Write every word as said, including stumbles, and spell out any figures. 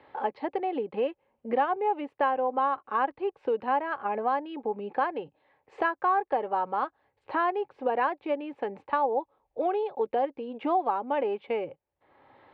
અછતને લીધે ગ્રામ્ય વિસ્તારોમાં આર્થિક સુધારા આણવાની ભૂમિકાને સાકાર કરવામાં સ્થાનિક સ્વરાજ્યની સંસ્થાઓ ઊણી ઉતરતી જોવા મળે છે.